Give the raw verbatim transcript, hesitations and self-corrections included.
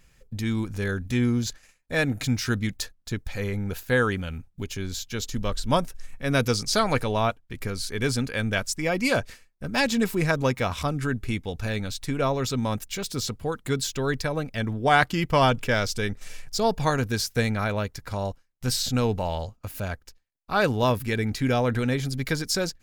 do their dues and contribute to paying the ferryman, which is just two bucks a month. And that doesn't sound like a lot because it isn't, and that's the idea. Imagine if we had like a hundred people paying us two dollars a month just to support good storytelling and wacky podcasting. It's all part of this thing I like to call the snowball effect. I love getting two dollar donations because it says,